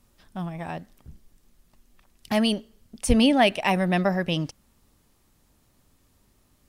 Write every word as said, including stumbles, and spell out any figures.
Oh my God. I mean, to me, like, I remember her being